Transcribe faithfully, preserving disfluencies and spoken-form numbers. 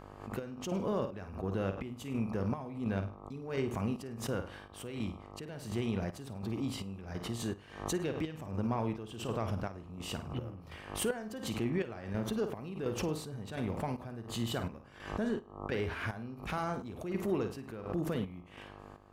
跟中俄两国的边境的贸易呢，因为防疫政策，所以这段时间以来，自从这个疫情以来，其实这个边防的贸易都是受到很大的影响的。虽然这几个月来呢，这个防疫的措施很像有放宽的迹象了，但是北韩它也恢复了这个部分与